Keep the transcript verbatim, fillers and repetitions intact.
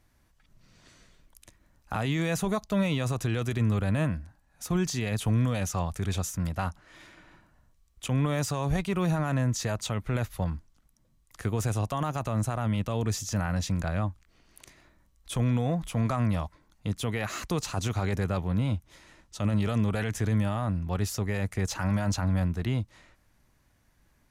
아이유의 소격동에 이어서 들려드린 노래는 솔지의 종로에서 들으셨습니다. 종로에서 회기로 향하는 지하철 플랫폼, 그곳에서 떠나가던 사람이 떠오르시진 않으신가요? 종로, 종강역 이쪽에 하도 자주 가게 되다 보니 저는 이런 노래를 들으면 머릿속에 그 장면 장면들이